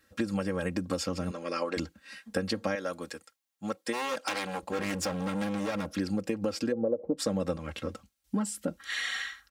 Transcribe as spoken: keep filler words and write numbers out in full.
Please माझ्या व्हॅनिटीत बसायला सांग ना, मला आवडेल. त्यांचे पाय लागत आहेत. मग ते अरे नको रे जमणार नाही, या ना प्लीज. मग ते बसले, मला खूप समाधान वाटलं होतं. मस्त.